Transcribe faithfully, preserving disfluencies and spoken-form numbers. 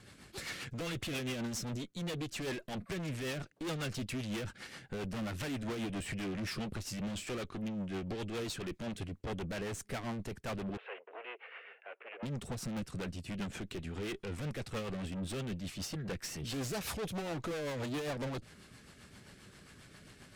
Dans les Pyrénées, un incendie inhabituel en plein hiver et en altitude hier euh, dans la vallée d'Ouaille au-dessus de Luchon, précisément sur la commune de Bourdouaille, sur les pentes du port de Balès. quarante hectares de broussailles brûlées à plus de mille trois cents mètres d'altitude, un feu qui a duré vingt-quatre heures dans une zone difficile d'accès. Des affrontements encore hier dans votre...